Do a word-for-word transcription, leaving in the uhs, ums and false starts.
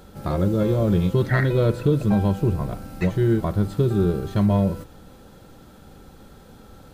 打了个幺二零，说他那个车子撞到树上了，我去把他车子相帮